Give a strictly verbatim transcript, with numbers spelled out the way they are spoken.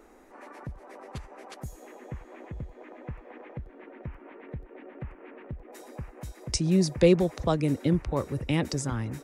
To use Babel plugin import with Ant Design.